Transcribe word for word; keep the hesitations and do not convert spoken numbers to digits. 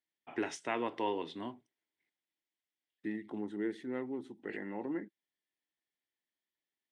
aplastado a todos, ¿no? Sí, como si hubiera sido algo súper enorme.